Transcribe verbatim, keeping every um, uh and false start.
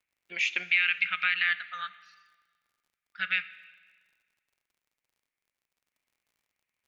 Görmüştüm bir ara bir haberlerde falan. Tabii.